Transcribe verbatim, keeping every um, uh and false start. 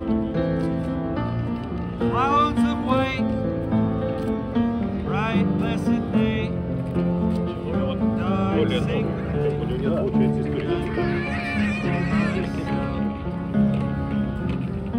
Clouds of white, bright blessed day, died sacred.